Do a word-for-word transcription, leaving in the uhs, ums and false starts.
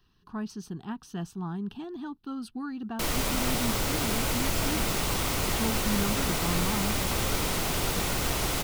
Crisis and Access line can help those worried about opioid use. The toll-free number is online.